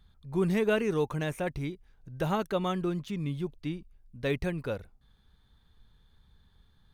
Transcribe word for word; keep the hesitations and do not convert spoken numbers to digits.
गुन्हेगारी रोखण्यासाठी दहा कमांडोंची नियुक्ती दैठणकर